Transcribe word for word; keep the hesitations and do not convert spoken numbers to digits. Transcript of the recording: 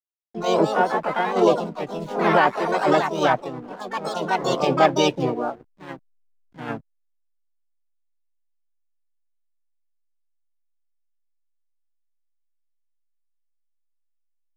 नहीं उसका तो पता नहीं, लेकिन सेटिंग्स में जाते हुए अलग से ही आते होंगे, एक बार देख लो आप। हाँ